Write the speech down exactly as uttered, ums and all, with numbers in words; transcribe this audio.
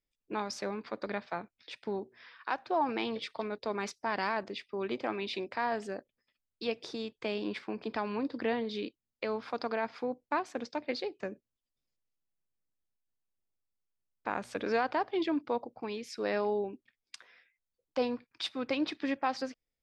Nossa, eu amo fotografar. Tipo, atualmente, como eu tô mais parada, tipo, literalmente em casa, e aqui tem, tipo, um quintal muito grande, eu fotografo pássaros, tu acredita? Pássaros. Eu até aprendi um pouco com isso. Eu tem, tipo, tem tipos de pássaros